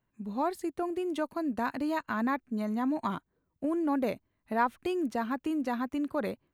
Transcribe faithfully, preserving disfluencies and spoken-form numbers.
ᱵᱷᱚᱨ ᱥᱤᱛᱩᱝᱫᱤᱱ ᱡᱚᱠᱷᱚᱱ ᱫᱟᱜ ᱨᱮᱭᱟᱜ ᱟᱱᱟᱴ ᱧᱮᱞᱧᱟᱢᱚᱜᱼᱟ, ᱩᱱ ᱱᱚᱸᱰᱮ ᱨᱟᱯᱷᱴᱤᱝ ᱡᱟᱦᱟᱸᱛᱤᱱ ᱡᱟᱦᱟᱸᱛᱤᱱ ᱠᱚᱨᱮ